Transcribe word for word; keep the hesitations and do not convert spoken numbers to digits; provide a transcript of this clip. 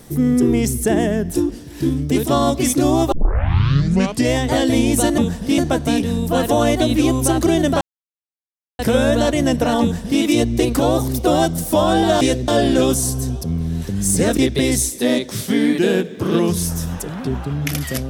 Miss Z, die Frage ist nur, mit der erlesenen Empathie, weil Freude und wird zum grünen Ball. Köhlerinnen-Traum, die wird gekocht dort voller Lust, sehr die beste gefühlte Brust.